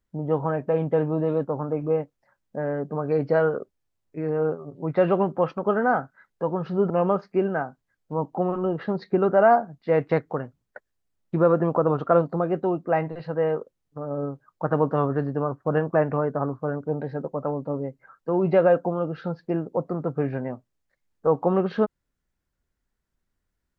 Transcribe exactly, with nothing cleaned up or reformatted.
তুমি যখন একটা ইন্টারভিউ দেবে তখন দেখবে আহ, তোমাকে এইচআর ওইচআর যখন প্রশ্ন করে না, তখন শুধু নর্মাল স্কিল না, তোমার কমিউনিকেশন স্কিলও তারা চেক করে, কিভাবে তুমি কথা বলছো। কারণ তোমাকে তো ওই ক্লায়েন্টের সাথে আহ, কথা বলতে হবে। যদি তোমার ফরেন ক্লায়েন্ট হয় তাহলে ফরেন ক্লায়েন্টের সাথে কথা বলতে হবে। তো ওই জায়গায় কমিউনিকেশন স্কিল অত্যন্ত প্রয়োজনীয়। তো কমিউনিকেশন